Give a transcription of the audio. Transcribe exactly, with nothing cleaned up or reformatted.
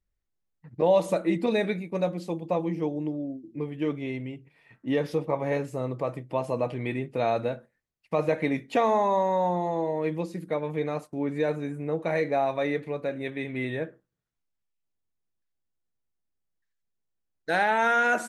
Nossa, e tu lembra que quando a pessoa botava o jogo no, no videogame e a pessoa ficava rezando pra tipo, passar da primeira entrada, fazia aquele tchon, e você ficava vendo as coisas e às vezes não carregava, ia pra uma telinha vermelha. Ah,